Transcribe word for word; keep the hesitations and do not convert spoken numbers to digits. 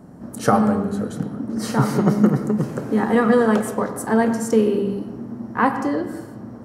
Shopping um, is her sport. Shopping. Yeah, I don't really like sports. I like to stay active.